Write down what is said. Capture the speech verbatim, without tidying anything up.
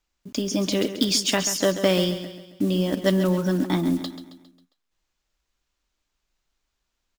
empties into East Chester Bay near the northern end.